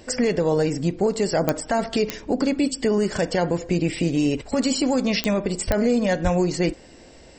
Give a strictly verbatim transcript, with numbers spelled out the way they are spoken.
Следовало из гипотез об отставке укрепить тылы хотя бы в периферии. В ходе сегодняшнего представления одного из этих